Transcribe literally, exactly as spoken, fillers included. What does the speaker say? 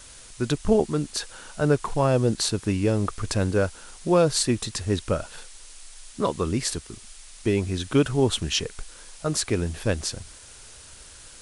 The deportment and acquirements of the young pretender were suited to his birth, not the least of them being his good horsemanship and skill in fencing.